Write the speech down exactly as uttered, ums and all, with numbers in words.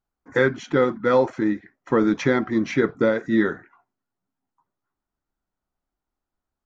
edged out Belfie for the championship that year.